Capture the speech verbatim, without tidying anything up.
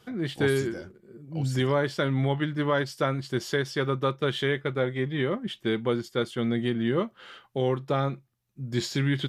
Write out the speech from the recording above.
İşte device'ten, mobil device'tan işte ses ya da data şeye kadar geliyor. İşte baz istasyonuna geliyor. Oradan distributed